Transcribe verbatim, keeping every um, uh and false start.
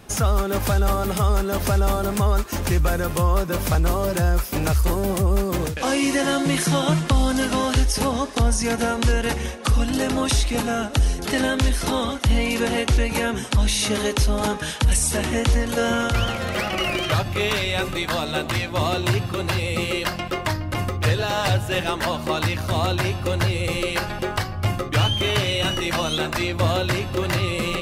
سال فلان حال فلان مال که بر باد فنا رفت نخور. آی دلم میخواد با نگاه تو باز یادم بره کل مشکلم. دلم میخواد هی بهت بگم عاشق تو هم از ته دلم. که از دیوالا دیوالی کنیم دل از غم ها خالی خالی کنیم. بیا که از دیوالا دیوالی کنیم.